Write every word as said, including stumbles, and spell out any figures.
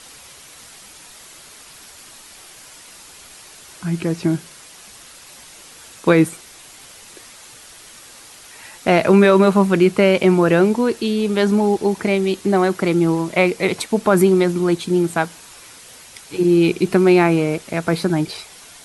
Ai, que ótimo. Pois. É, o meu, meu favorito é, é morango e mesmo o creme. Não é o creme, o- é, é tipo o pozinho mesmo do leitinho, sabe? E, e também, ai, é, é apaixonante.